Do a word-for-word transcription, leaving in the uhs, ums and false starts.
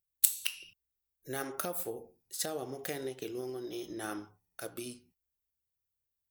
Nam Kafo cawa mukene kilwongo ni nam Kabi.